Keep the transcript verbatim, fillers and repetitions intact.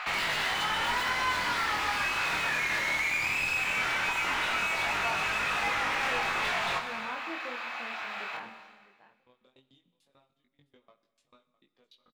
Ben yiyeyim, sen artık bilmiyorum artık. Sana birkaç var.